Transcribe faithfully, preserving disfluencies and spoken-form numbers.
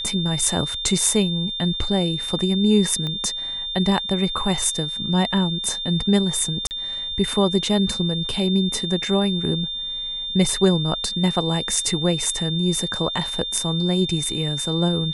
accepting myself to sing and play for the amusement and at the request of my aunt and Millicent before the gentlemen came into the drawing-room. Miss Wilmot never likes to waste her musical efforts on ladies' ears alone,